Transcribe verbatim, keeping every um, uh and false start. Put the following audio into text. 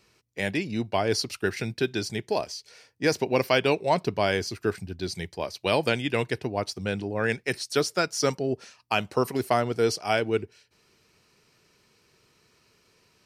Andy, you buy a subscription to Disney Plus. Yes, but what if I don't want to buy a subscription to Disney Plus? Well, then you don't get to watch The Mandalorian. It's just that simple. I'm perfectly fine with this. I would